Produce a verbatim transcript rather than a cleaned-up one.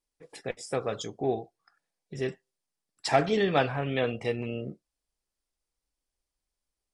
프로젝트가 있어가지고 이제 자기 일만 하면 되는